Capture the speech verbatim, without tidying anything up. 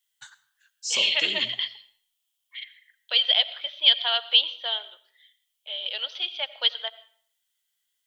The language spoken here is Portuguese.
Solta aí. Pois é, é porque assim, eu tava pensando, é, eu não sei se é coisa da